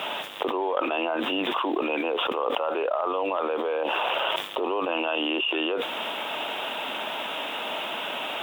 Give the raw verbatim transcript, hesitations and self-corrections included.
သူတို့နိုင်ငံကြီးတစ်ခုအနေနဲ့ဆိုတော့ဒါတွေအလုံးကလည်းပဲသူတို့နိုင်ငံရေးရှေ့ရ